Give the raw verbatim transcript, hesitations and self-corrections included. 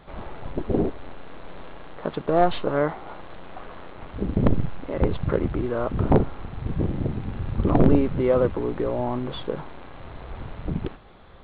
Catch a bass there. Yeah, he's pretty beat up. I'm gonna leave the other bluegill on just to